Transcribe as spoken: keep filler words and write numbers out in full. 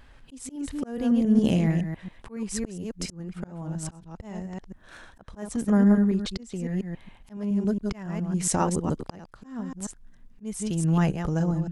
He seemed floating in the air, for he swayed to and fro on a soft bed. A pleasant murmur reached his ear, and when he looked down he saw what looked like clouds, misty and white below him.